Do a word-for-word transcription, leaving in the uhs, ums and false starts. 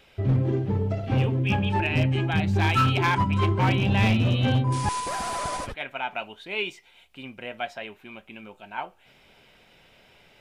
Eu em breve vai sair Rapid Boy. Eu quero falar pra vocês que em breve vai sair o filme aqui no meu canal.